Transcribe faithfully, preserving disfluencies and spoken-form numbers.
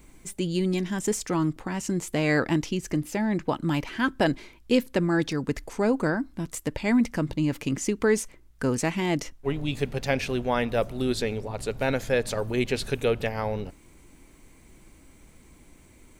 The union has a strong presence there, and he's concerned what might happen if the merger with Kroger, that's the parent company of King Soopers, goes ahead. We, we could potentially wind up losing lots of benefits. Our wages could go down.